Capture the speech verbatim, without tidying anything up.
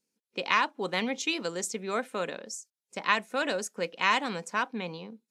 The app will then retrieve a list of your photos. To add photos, click Add on the top menu.